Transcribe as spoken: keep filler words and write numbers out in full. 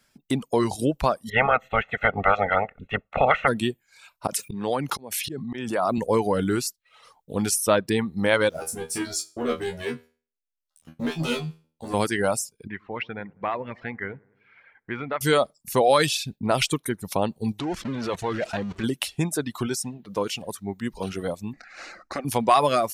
in Europa jemals durchgeführten Börsengang. Die Porsche A G hat neun Komma vier Milliarden Euro erlöst und ist seitdem mehr wert als Mercedes oder B M W. Mittendrin unser heutiger Gast, die Vorständin Barbara Frenkel. Wir sind dafür für euch nach Stuttgart gefahren und durften in dieser Folge einen Blick hinter die Kulissen der deutschen Automobilbranche werfen. Konnten von Barbara